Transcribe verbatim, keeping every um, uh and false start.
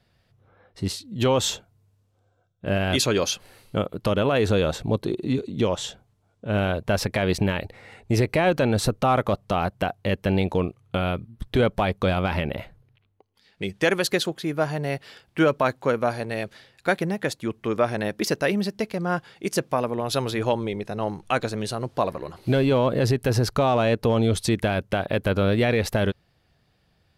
Siis jos... Ää, iso jos. No todella iso jos, mutta jos ää, tässä kävisi näin, niin se käytännössä tarkoittaa, että, että niin kun, ää, työpaikkoja vähenee. Niin, terveyskeskuksia vähenee, työpaikkoja vähenee, kaiken näköistä juttuja vähenee. Pistetään ihmiset tekemään itsepalvelua sellaisia hommia, mitä ne on aikaisemmin saanut palveluna. No joo, ja sitten se skaalaetu on just sitä, että, että järjestäydy